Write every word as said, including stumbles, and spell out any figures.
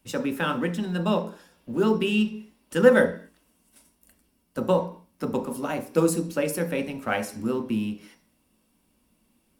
shall be found written in the book will be delivered. The book, the book of life. Those who place their faith in Christ will be